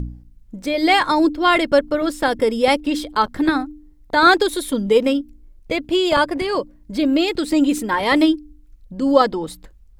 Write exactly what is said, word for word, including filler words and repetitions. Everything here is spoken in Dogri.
जेल्लै अऊं थुआढ़े पर भरोसा करियै किश आखनां तां तुस सुनदे नेईं ते फ्ही आखदे ओ जे में तुसें गी सनाया नेईं। दूआ दोस्त